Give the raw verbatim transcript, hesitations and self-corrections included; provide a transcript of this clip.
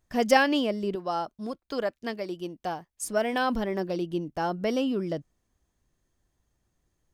ಖಜಾನೆಯಲ್ಲಿರುವ ಮುತ್ತು ರತ್ನಗಳಿಗಿಂತ ಸ್ವರ್ಣಾಭರಣಗಳಿಗಿಂತ ಬೆಲೆಯುಳ್ಳದ್ದು.